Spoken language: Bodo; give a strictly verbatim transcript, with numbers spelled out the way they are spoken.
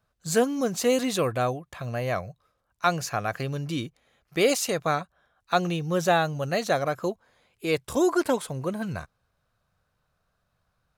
जों मोनसे रिसर्टआव थांनायाव आं सानाखैमोन दि बे शेफआ आंनि मोजां मोन्नाय जाग्राखौ एथ' गोथाव संगोन होनना।